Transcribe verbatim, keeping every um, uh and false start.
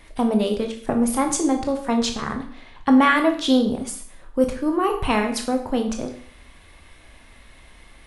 emanated from a sentimental Frenchman, a man of genius, with whom my parents were acquainted.